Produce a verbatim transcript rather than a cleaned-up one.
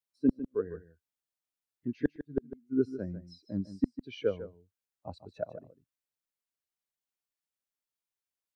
simple prayer. Contribute to the needs of the saints and seek to show hospitality.